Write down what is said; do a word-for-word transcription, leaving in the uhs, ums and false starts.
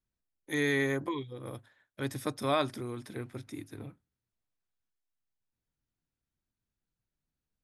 E boh, avete fatto altro oltre le partite, no?